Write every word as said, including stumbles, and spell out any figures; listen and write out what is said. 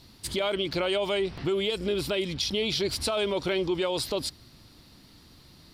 Armii Krajowej był jednym z najliczniejszych w całym okręgu białostockim.